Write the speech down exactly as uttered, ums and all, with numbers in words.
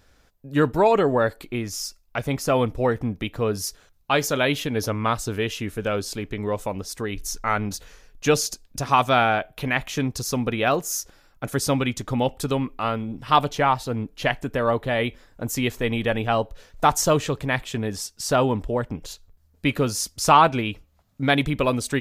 Your broader work is, I think, so important because isolation is a massive issue for those sleeping rough on the streets, and just to have a connection to somebody else and for somebody to come up to them and have a chat and check that they're okay and see if they need any help, that social connection is so important. Because sadly, many people on the street